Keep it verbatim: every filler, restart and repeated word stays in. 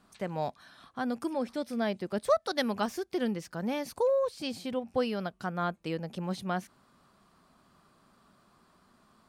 してもあの雲一つないというか、ちょっとでもガスってるんですかね。少し白っぽいようなかなっていうような気もします。